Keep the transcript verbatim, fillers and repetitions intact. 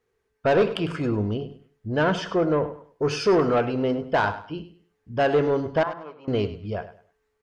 Parecchi fiumi nascono o sono alimentati dalle montagne di nebbia.